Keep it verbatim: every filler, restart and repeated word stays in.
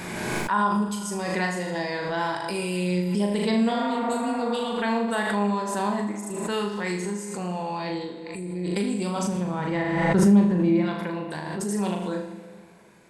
Ah, muchísimas gracias, la verdad. Eh, fíjate que no, nunca me ninguna pregunta, como estamos en distintos países, como el, el, el idioma suele variar. Entonces no entendí bien la pregunta. No sé si me lo pude.